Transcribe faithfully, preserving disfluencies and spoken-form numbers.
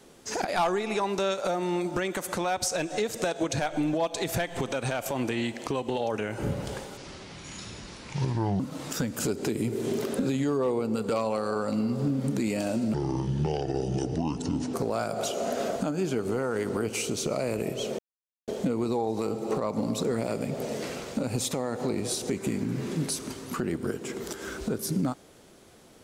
are really on the um, brink of collapse, and if that would happen, what effect would that have on the global order? I don't think that the, the euro and the dollar and the yen are not on the brink of collapse. Now, these are very rich societies, you know, with all the problems they're having. Uh, historically speaking, it's pretty rich. That's not